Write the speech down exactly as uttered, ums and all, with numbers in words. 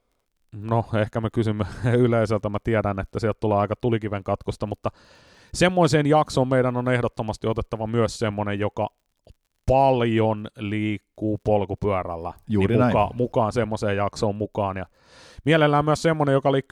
No, ehkä me kysymme yleisöltä, mä tiedän, että sieltä tulee aika tulikiven katkosta, mutta semmoiseen jaksoon meidän on ehdottomasti otettava myös semmoinen, joka paljon liikkuu polkupyörällä. Juuri niin mukaan, mukaan semmoiseen jaksoon mukaan. Ja mielellään myös semmoinen, joka